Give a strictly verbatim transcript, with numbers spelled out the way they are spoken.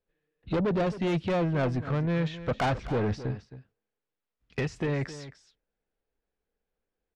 یا به دست یکی از نزدیکانش به قتل برسه. استکس